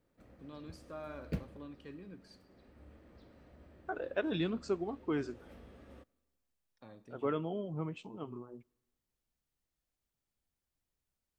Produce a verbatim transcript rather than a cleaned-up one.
No anúncio tá, tá falando que é Linux? Cara, era Linux alguma coisa. Ah, entendi. Agora eu não, realmente não lembro, mas...